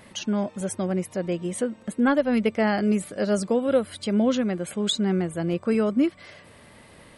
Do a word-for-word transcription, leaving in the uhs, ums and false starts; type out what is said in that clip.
засновани стратегии. Надевам и дека низ разговоров ќе можеме да слушнеме за некои од нив.